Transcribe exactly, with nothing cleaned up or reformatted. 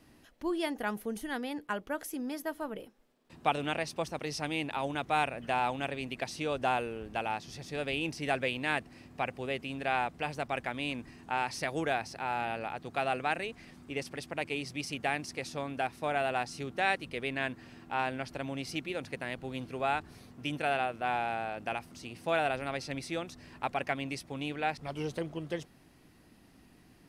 pugui entrar en funcionament el pròxim mes de febrer. Per donar resposta precisament a una part d'una reivindicació de l'Associació de Veïns i del veïnat per poder tindre places d'aparcament segures a tocar del barri, i després per aquells visitants que són de fora de la ciutat i que venen al nostre municipi que també puguin trobar dintre de la, o sigui, fora de la zona de baixes emissions, aparcament disponibles. Nosaltres estem contents